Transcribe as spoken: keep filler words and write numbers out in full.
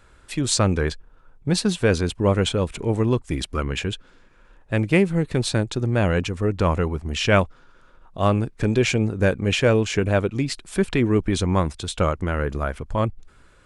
few Sundays, Missus Vezzis brought herself to overlook these blemishes, and gave her consent to the marriage of her daughter with Michel, on condition that Michel should have at least fifty rupees a month to start married life upon.